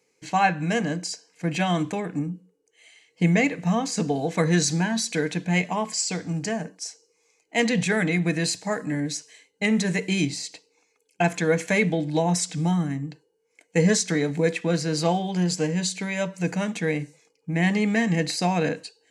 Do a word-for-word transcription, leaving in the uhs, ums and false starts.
five minutes for John Thornton. He made it possible for his master to pay off certain debts and to journey with his partners into the East after a fabled lost mine, the history of which was as old as the history of the country. Many men had sought it,